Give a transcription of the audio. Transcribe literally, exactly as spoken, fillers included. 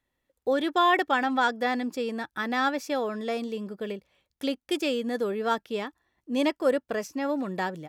ഒരുപാട് പണം വാഗ്ദാനം ചെയ്യുന്ന അനാവശ്യ ഓൺലൈൻ ലിങ്കുകളിൽ ക്ലിക്ക് ചെയ്യുന്നത് ഒഴിവാക്കിയാ നിനക്ക് ഒരു പ്രശ്നവും ഉണ്ടാവില്ല.